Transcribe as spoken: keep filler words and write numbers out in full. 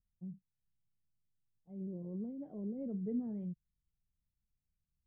ايوه والله، لا والله ربنا يعني.